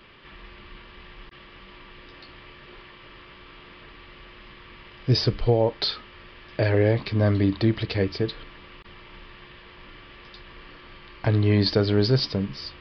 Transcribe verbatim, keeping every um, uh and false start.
This support area can then be duplicated and used as a resistance.